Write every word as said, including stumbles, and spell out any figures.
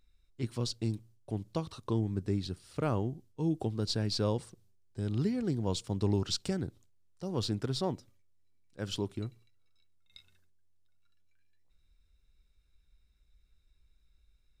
Ik was in contact gekomen met deze vrouw, ook omdat zij zelf de leerling was van Dolores Cannon. Dat was interessant. Even een slokje hoor.